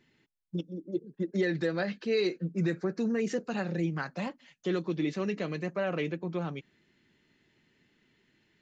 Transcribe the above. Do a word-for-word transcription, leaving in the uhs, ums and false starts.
Y, y- y- y el tema es que, y después tú me dices para rematar que lo que utilizas únicamente es para reírte con tus amigos.